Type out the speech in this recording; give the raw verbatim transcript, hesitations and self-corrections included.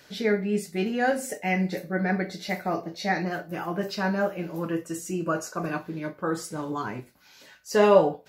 Share these videos, and remember to check out the channel, the other channel, in order to see what's coming up in your personal life. So